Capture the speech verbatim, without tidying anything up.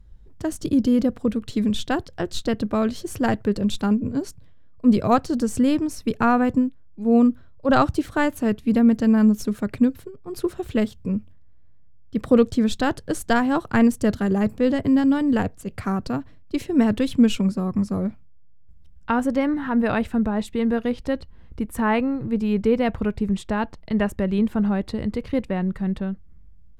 dass die Idee der produktiven Stadt als städtebauliches Leitbild entstanden ist, um die Orte des Lebens wie Arbeiten, Wohnen oder auch die Freizeit wieder miteinander zu verknüpfen und zu verflechten. Die produktive Stadt ist daher auch eines der drei Leitbilder in der neuen Leipzig-Charta, die für mehr Durchmischung sorgen soll. Außerdem haben wir euch von Beispielen berichtet, die zeigen, wie die Idee der produktiven Stadt in das Berlin von heute integriert werden könnte.